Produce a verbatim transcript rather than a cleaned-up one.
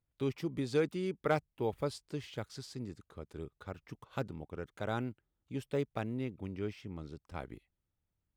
تُہۍ چھِو بِذٲتی پرٛٮ۪تھ تحفس تہٕ شخصہٕ سٕنٛدِ خٲطرٕ خرچُک حد مُقرر کران یُس تۄہہِ پنٛنہِ گُنجٲیشہِ منٛز تھاوِ۔